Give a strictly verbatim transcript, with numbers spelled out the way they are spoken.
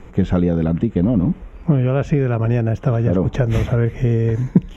que salía adelante y que no, ¿no? Bueno, yo a las seis de la mañana estaba ya claro. escuchando, saber que...